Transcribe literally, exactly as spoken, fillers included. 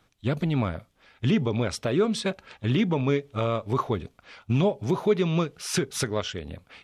Я понимаю. Либо мы остаемся, либо мы э, выходим. Но выходим мы с соглашением.